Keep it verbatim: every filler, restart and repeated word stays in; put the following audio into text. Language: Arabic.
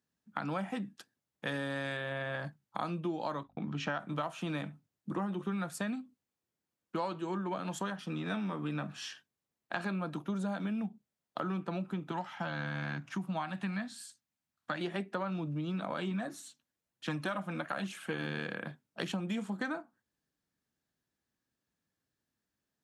عن واحد آآ عنده أرق ومش ع ما بيعرفش ينام، بيروح لدكتور نفساني يقعد يقول له بقى نصايح عشان ينام ما بينامش، آخر ما الدكتور زهق منه قال له: "أنت ممكن تروح تشوف معاناة الناس في أي حتة بقى المدمنين أو أي ناس عشان تعرف إنك عايش في عيشة نضيفة كده."